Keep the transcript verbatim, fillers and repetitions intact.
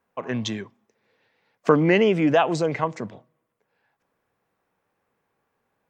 out and do. For many of you, that was uncomfortable.